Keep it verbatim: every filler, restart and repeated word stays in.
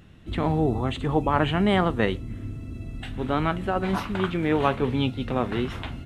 Oh, acho que roubaram a janela, velho. Vou dar uma analisada nesse vídeo meu lá que eu vim aqui aquela vez.